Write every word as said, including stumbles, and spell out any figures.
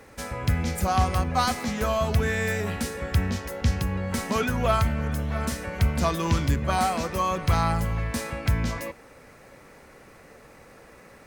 ta la bá fi ọ́ wé Olúwa ta ló lè bá ọ dọ́gba.